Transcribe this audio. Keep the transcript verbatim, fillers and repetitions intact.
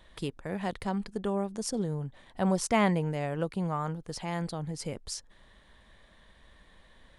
keeper had come to the door of the saloon, and was standing there looking on with his hands on his hips.